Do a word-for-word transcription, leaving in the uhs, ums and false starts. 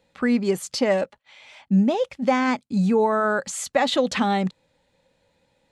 previous tip, make that your special time.